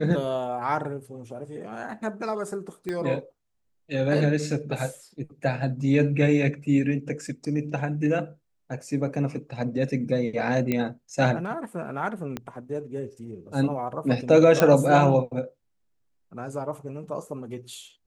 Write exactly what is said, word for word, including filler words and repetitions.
عرف ومش عارف ايه، احنا بنلعب اسئله يا اختيارات يا باشا، عادي لسه التحد... بس. التحديات جاية كتير. انت كسبتني التحدي ده، هكسبك انا في التحديات الجاية عادي، يعني سهل. انا عارف انا عارف ان التحديات جايه كتير، بس انا انا بعرفك ان محتاج انت اشرب اصلا. قهوة بقى. انا عايز اعرفك ان انت اصلا ما جيتش.